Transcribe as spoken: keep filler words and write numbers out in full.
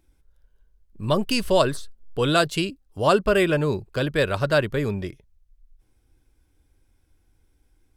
Monkey falls Pollachi, వాల్పరైలను కలిపే రహదారిపై ఉంది.